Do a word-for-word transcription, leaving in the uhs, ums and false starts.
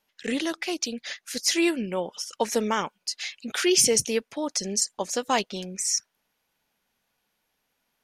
Relocating Fortriu north of the Mount increases the importance of the Vikings.